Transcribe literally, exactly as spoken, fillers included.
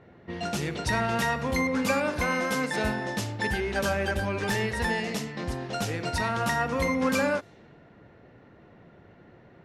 Im Tabula Rasa geht jeder bei der Polonaise mit. Im Tabula